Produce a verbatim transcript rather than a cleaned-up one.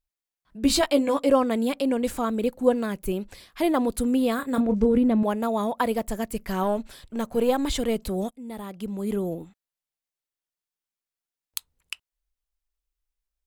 Mbica ĩno ĩronania ĩno nĩ famĩlĩ, kuona atĩ harĩ na mũtumia na mũthuri na mwana wao arĩ gatagatĩ kao, na kũrĩa macoretwo na rangi mũirũ.